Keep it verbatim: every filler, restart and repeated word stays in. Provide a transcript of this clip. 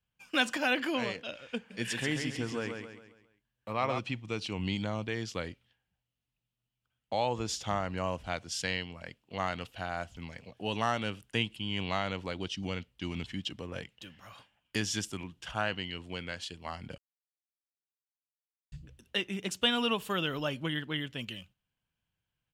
That's kind of cool. Hey, it's, it's crazy because like, like a lot of the people that you'll meet nowadays, like all this time y'all have had the same like line of path and like well line of thinking and line of like what you want to do in the future, but like dude, bro, it's just the timing of when that shit lined up. Explain a little further, like what you're what you're thinking.